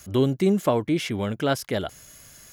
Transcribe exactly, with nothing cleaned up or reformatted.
दोन तीन फावटीं शिंवण क्लास केला.